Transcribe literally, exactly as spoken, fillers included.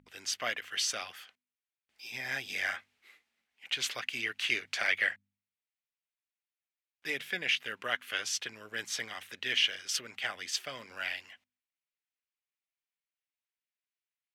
in spite of herself. Yeah, yeah. You're just lucky you're cute, Tiger. They had finished their breakfast and were rinsing off the dishes when Callie's phone rang.